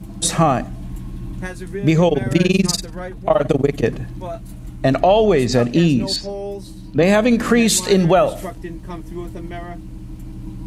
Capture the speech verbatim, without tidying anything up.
High. Behold, these are the wicked, and always at ease. They have increased in wealth.